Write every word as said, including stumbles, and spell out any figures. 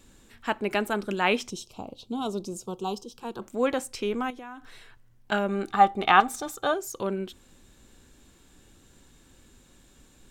hat eine ganz andere Leichtigkeit. Ne? Also dieses Wort Leichtigkeit, obwohl das Thema ja ähm, halt ein ernstes ist und